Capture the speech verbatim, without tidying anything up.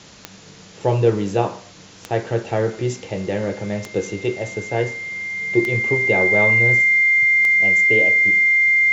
from the result psychotherapists can then recommend specific exercise to improve their wellness and stay active